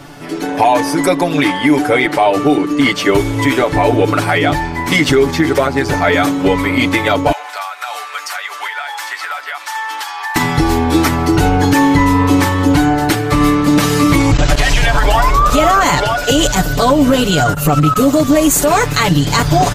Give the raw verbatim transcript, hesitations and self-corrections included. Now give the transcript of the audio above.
跑十个公里又可以保护地球，最重要保护我们的海洋。地球七十八%是海洋，我们一定要保护它，那我们才有未来。谢谢大家。Attention everyone. Get our app A F O Radio from the Google Play Store and the Apple